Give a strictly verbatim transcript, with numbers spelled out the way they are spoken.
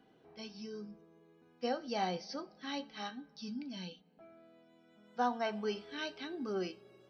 Đại dương kéo dài suốt hai tháng chín ngày. Vào ngày mười hai tháng mười